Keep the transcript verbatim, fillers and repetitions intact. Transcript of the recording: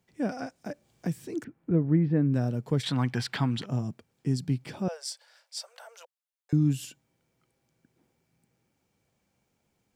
Yeah, I, I think the reason that a question like this comes up is because sometimes we use